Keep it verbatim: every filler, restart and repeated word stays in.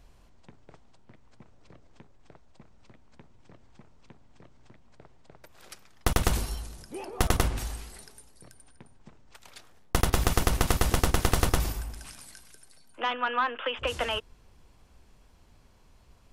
nine one one, please state the name.